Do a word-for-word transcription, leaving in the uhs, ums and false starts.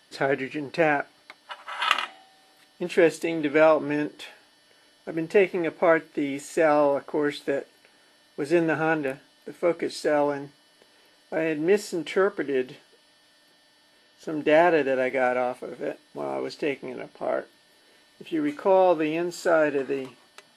Hydrogen tap. Interesting development. I've been taking apart the cell, of course, that was in the Honda, the Focus cell, and I had misinterpreted some data that I got off of it while I was taking it apart. If you recall, the inside of the